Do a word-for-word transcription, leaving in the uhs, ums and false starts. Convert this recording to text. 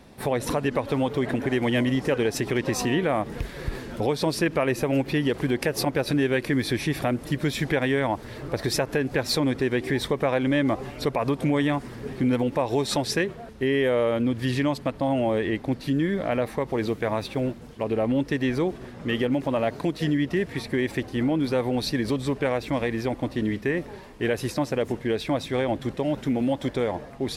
Forestras départementaux, y compris des moyens militaires de la sécurité civile. Recensé par les savants-pompiers, il y a plus de quatre cents personnes évacuées, mais ce chiffre est un petit peu supérieur parce que certaines personnes ont été évacuées soit par elles-mêmes, soit par d'autres moyens que nous n'avons pas recensés. Et euh, notre vigilance maintenant est continue, à la fois pour les opérations lors de la montée des eaux, mais également pendant la continuité, puisque effectivement nous avons aussi les autres opérations à réaliser en continuité et l'assistance à la population assurée en tout temps, tout moment, toute heure aussi.